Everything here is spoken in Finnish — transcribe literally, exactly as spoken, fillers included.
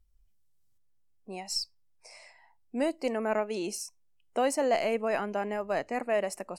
Yes. Myytti numero viisi. Toiselle ei voi antaa neuvoja terveydestä,